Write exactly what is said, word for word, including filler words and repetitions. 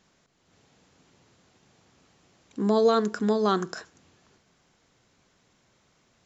моланг моланг